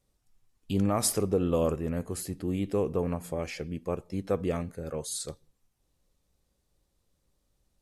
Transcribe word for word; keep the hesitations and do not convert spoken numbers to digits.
Il nastro dell'ordine è costituito da una fascia bipartita bianca e rossa.